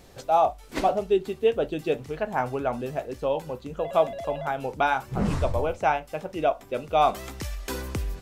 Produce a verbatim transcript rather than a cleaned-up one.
To. Mọi thông tin chi tiết và chương trình quý khách hàng vui lòng liên hệ đến số một chín không không không hai một ba hoặc truy cập vào website chăm sóc di động chấm com.